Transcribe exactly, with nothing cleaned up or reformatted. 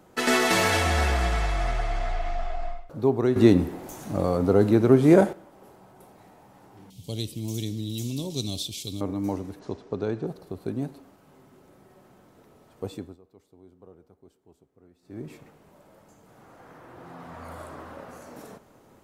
Добрый день, дорогие друзья. По летнему времени немного, нас еще, наверное, может быть, кто-то подойдет, кто-то нет. Спасибо за то, что вы избрали такой способ провести вечер.